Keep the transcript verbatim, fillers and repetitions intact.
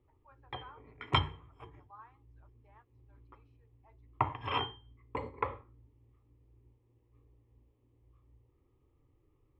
With the founding of the Alliance of Dance Notation Educators.